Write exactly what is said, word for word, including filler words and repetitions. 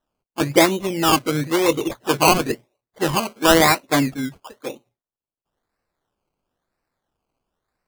A dungeon mapping grid is provided to help lay out dungeons quickly.